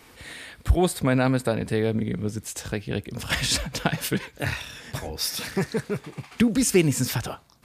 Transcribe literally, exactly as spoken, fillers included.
Prost, mein Name ist Daniel Täger, mir gegenüber sitzt Recki Reck im Freistaat Eifel. Prost. Du bist wenigstens Vater.